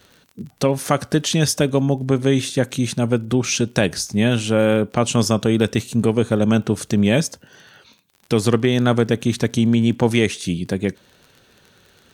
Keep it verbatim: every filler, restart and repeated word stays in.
to faktycznie z tego mógłby wyjść jakiś nawet dłuższy tekst, nie? Że patrząc na to, ile tych kingowych elementów w tym jest, to zrobienie nawet jakiejś takiej mini powieści, tak jak